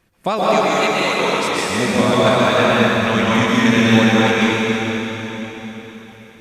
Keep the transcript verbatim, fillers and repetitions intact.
Valtion mukaan tällainen noin kymmenen vuoden